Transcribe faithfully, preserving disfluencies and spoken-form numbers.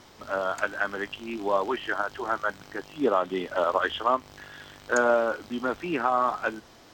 الأمريكي ووجه تهما كثيرة لرئيس ترامب بما فيها